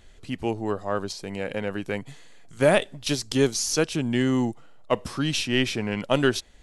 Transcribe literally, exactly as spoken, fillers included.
people who are harvesting it and everything. That just gives such a new appreciation and understanding